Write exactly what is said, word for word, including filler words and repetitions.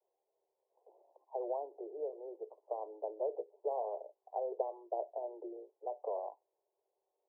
I want to hear music from the Lotus Flower album by Andy McCall.